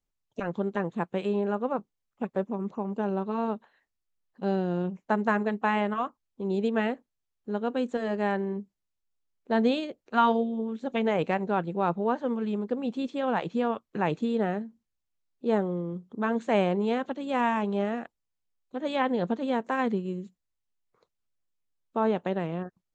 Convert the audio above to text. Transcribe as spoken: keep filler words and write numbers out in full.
ต่างคนต่างขับไปเอง เราก็แบบขับไปพร้อม ๆ กัน แล้วก็ เอ่อ ตาม ๆ กันไปอะเนาะ อย่างงี้ดีไหม? แล้วก็ไปเจอกัน แล้วนี้เราจะไปไหนกันก่อนดีกว่า เพราะว่าชลบุรีมันก็มีที่เที่ยวหลายเที่ยว หลายที่นะ อย่างบางแสน เงี้ย พัทยา อย่างเงี้ย พัทยาเหนือ พัทยาใต้ หรือ ปออยากไปไหนอะ?